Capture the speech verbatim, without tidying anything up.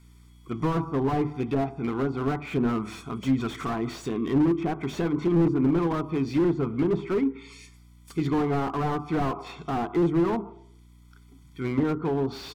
the birth, the life, the death, and the resurrection of, of Jesus Christ. And in Luke chapter seventeen, he's in the middle of his years of ministry. He's going around throughout uh, Israel, doing miracles,